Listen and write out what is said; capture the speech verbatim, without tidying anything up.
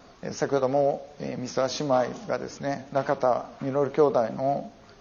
先ほども美空姉妹がですね、中田実兄弟の